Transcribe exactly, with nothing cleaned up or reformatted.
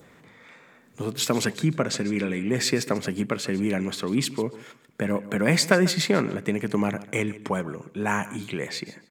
Nosotros estamos aquí para servir a la iglesia, estamos aquí para servir a nuestro obispo, pero, pero esta decisión la tiene que tomar el pueblo, la iglesia.